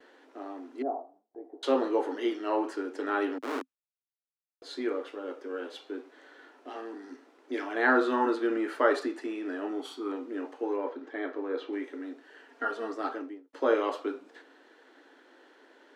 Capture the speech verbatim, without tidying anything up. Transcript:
Um, yeah, they could suddenly go from eight and zero to, to not even the Seahawks right up their ass. But um, you know, and Arizona is going to be a feisty team. They almost uh, you know pulled it off in Tampa last week. I mean, Arizona's not going to be in the playoffs, but